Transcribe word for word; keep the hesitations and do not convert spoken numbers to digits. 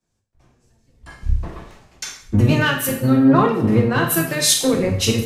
двенадцать ноль ноль в двенадцатой школе. Через